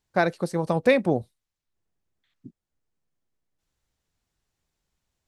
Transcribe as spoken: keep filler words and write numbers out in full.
Cara que consegue voltar no tempo?